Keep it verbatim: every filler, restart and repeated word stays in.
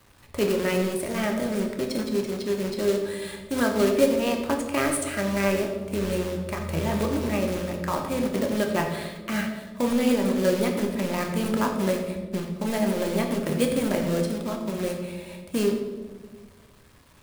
Thời điểm này mình sẽ làm, tức là mình cứ chần chừ chần chừ chần chừ. Nhưng mà với việc nghe podcast hàng ngày ấy, thì mình cảm thấy là mỗi một ngày mình lại có thêm một cái động lực là à, hôm nay là một lời nhắc mình phải làm thêm blog của mình, ừ, hôm nay là một lời nhắc mình phải viết thêm bài mới trên blog của mình. Thì